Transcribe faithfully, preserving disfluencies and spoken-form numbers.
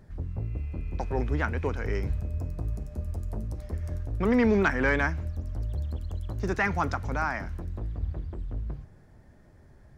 ตกลงทุกอย่างด้วยตัวเธอเองมันไม่มีมุมไหนเลยนะที่จะแจ้งความจับเขาได้อะ